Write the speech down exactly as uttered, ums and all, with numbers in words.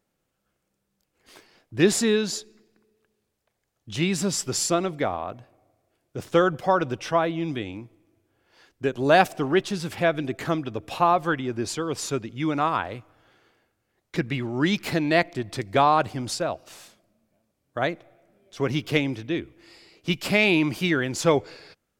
This is Jesus, the Son of God, the third part of the triune being, that left the riches of heaven to come to the poverty of this earth so that you and I could be reconnected to God Himself. Right? That's what He came to do. He came here, and so